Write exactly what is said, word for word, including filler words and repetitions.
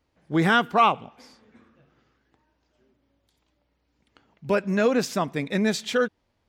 We have problems. But notice something. In this church,